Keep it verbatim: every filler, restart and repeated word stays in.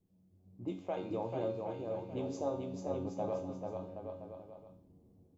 Deep fried ngoh hiang, dim sum, and murtabak.